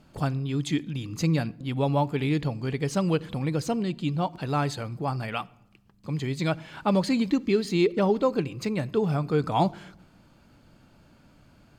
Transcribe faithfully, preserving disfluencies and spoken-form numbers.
困擾住年青人，而往往佢哋都同佢哋嘅生活同呢個心理健康係拉上關係啦。咁除此之外，阿牧師亦都表示有好多嘅年青人都向佢講，